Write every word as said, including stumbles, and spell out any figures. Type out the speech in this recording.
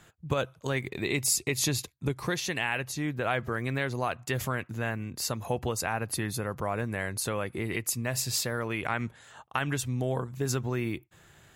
But like it's it's just the Christian attitude that I bring in there is a lot different than some hopeless attitudes that are brought in there, and so like it, it's necessarily I'm I'm just more visibly